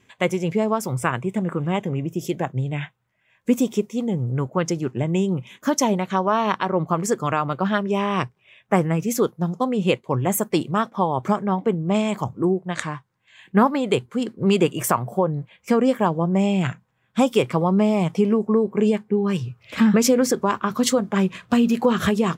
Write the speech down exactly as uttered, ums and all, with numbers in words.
แต่จริงๆพี่อ้อยว่าสงสารที่ทำไมคุณแม่ถึงมีวิธีคิดแบบนี้นะวิธีคิดที่หนึ่งหนูควรจะหยุดและนิ่งเข้าใจนะคะว่าอารมณ์ความรู้สึกของเรามันก็ห้ามยากแต่ในที่สุดน้องต้องมีเหตุผลและสติมากพอเพราะน้องเป็นแม่ของลูกนะคะน้องมีเด็กผู้มีเด็กอีกสองคนเขาเรียกเราว่าแม่ให้เกียรติคำว่าแม่ที่ลูกๆเรียกด้วยไม่ใช่รู้สึกว่าอ่ะเขาชวนไปไปดีกว่าค่ะอยาก